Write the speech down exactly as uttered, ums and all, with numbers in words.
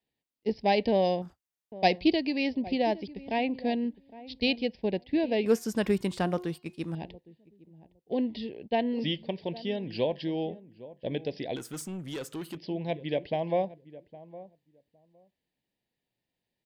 ist weiter bei Peter gewesen. Peter hat sich befreien können, steht jetzt vor der Tür, weil Justus natürlich den Standort durchgegeben hat. Und dann... Sie konfrontieren Giorgio damit, dass sie alles wissen, wie er es durchgezogen hat, wie der Plan war.